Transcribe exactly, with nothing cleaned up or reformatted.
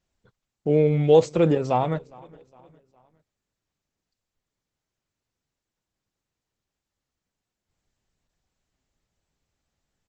Un mostro di esame.